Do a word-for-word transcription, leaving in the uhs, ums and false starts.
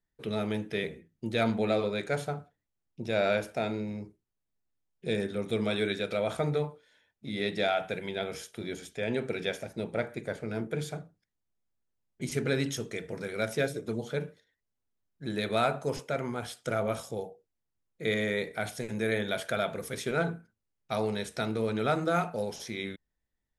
Afortunadamente ya han volado de casa, ya están eh, los dos mayores ya trabajando y ella termina los estudios este año, pero ya está haciendo prácticas en una empresa. Y siempre he dicho que, por desgracia, de tu mujer le va a costar más trabajo eh, ascender en la escala profesional, aún estando en Holanda o si